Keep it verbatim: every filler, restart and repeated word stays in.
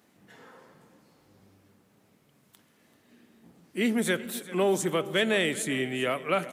Ihmiset nousivat veneisiin ja lähtivät